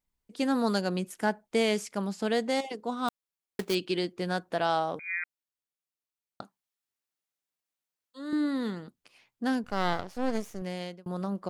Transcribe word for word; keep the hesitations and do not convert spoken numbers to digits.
きなものが見つかって、しかもそれでご飯食べていけるってなったら、うーん。なんか、そうですね。でもなんか